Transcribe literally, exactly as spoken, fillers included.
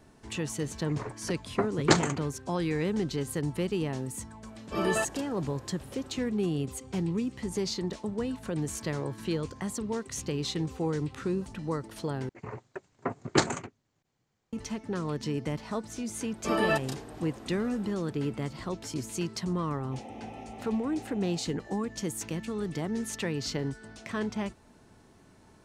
capture system securely handles all your images and videos. It is scalable to fit your needs and repositioned away from the sterile field as a workstation for improved workflow. Technology that helps you see today with durability that helps you see tomorrow. For more information or to schedule a demonstration, contact